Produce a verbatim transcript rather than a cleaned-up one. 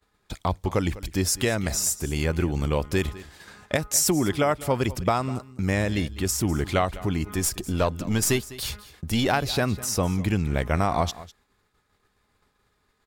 apokalyptiske, mesterlige dronelåter. Et soleklart favorittband med like soleklart politisk ladd musikk. De er kjent som grunnleggerne av